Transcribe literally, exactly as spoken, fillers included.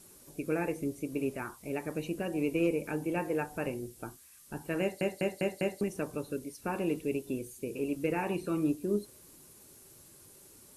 particolare sensibilità e la capacità di vedere al di là dell'apparenza. Attraverso esse saprò soddisfare le tue richieste e liberare i sogni chiusi